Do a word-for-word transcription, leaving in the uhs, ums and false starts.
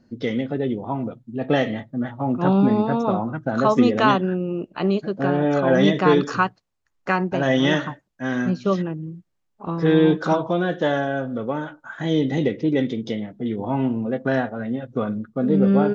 เก่งเนี่ยเขาจะอยู่ห้องแบบแรกๆไงใช่ไหมห้องอ๋อทับหนึ่งทับสองทับสามทัเขาบสี่อะไรเงี้ยมีการอันนี้คือเออการเขาอะไรมีกาเงี้ยคือรคัดการอะไรแบ่งแล้วเหรเงี้ยอคะอ่า ในช่วงนั้นอ๋อคือเขาเขาค่ะน่าจะแบบว่าให้ให้เด็กที่เรียนเก่งๆอ่ะไปอยู่ห้องแรกๆอะไรเงี้ยส่วนคนอืที่แบบว่า